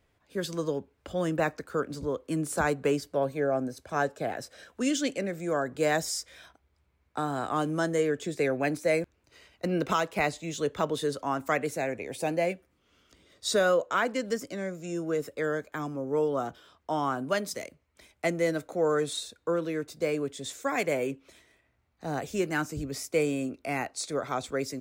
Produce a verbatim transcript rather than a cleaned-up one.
Here's a little pulling back the curtains, a little inside baseball here on this podcast. We usually interview our guests uh, on Monday or Tuesday or Wednesday. And then the podcast usually publishes on Friday, Saturday, or Sunday. So I did this interview with Eric Almirola on Wednesday. And then, of course, earlier today, which is Friday, uh, he announced that he was staying at Stewart-Haas Racing.